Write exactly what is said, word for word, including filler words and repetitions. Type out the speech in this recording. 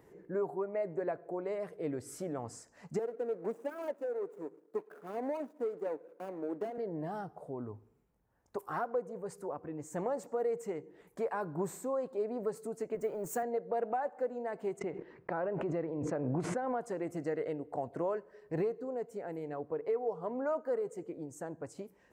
Le remède de la colère est le silence. જ્યારે તમે ગુસ્સામાં ચડો છો તો ખામોશ થઈ જાઓ, આ મોઢાને ના ખોલો. તો આ બધી વસ્તુ આપણને સમજ પડે છે કે આ ગુસ્સો એક એવી વસ્તુ છે કે જે ઇન્સાનને બરબાદ કરી નાખે છે. કારણ કે જ્યારે ઇન્સાન ગુસ્સામાં ચડે છે, જ્યારે એનું કંટ્રોલ રહેતું નથી અને એના ઉપર એવો હુમલો કરે છે કે ઇન્સાન પછી